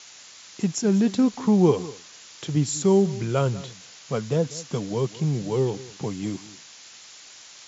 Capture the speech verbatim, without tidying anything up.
It's a little cruel to be so blunt, but that's the working world for you.